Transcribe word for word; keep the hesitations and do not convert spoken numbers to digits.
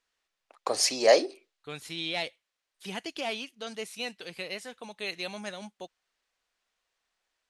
¿Con C I A? Con C I A. Fíjate que ahí donde siento, es que eso es como que, digamos, me da un poco